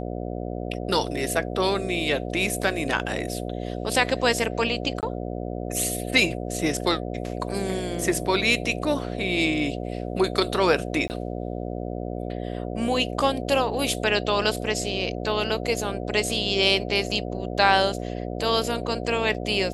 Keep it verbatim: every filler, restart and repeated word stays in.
No, ni es actor, ni artista, ni nada de eso. O sea que puede ser político. Sí, sí es político. Sí es Mm, político y muy controvertido. muy contro, uy, pero todos los presi- todo lo que son presidentes, diputados, todos son controvertidos.